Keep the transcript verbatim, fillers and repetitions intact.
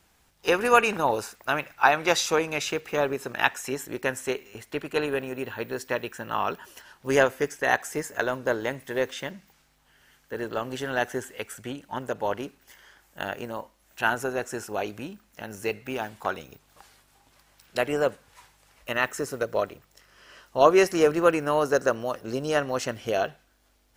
everybody knows, I mean I am just showing a shape here with some axis. We can say typically when you read hydrostatics and all, we have fixed the axis along the length direction, that is longitudinal axis x b on the body, uh, you know transverse axis y b and z b I am calling it. That is a, an axis of the body. Obviously everybody knows that the mo linear motion here